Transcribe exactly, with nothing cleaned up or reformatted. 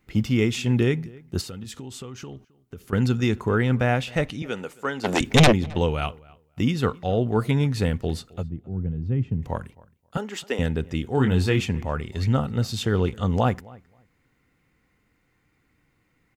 P T A Shindig, the Sunday School Social, the Friends of the Aquarium Bash, heck, even the Friends of the Enemies Blowout. These are all working examples of the organization party. Understand that the organization party is not necessarily unlike